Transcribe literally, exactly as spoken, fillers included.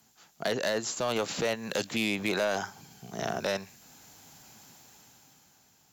I I saw your friend agree with it lah. Ya, then